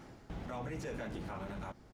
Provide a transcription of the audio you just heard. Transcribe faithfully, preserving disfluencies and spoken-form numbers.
เราไม่ได้เจอกันกี่ครั้งแล้วนะครับ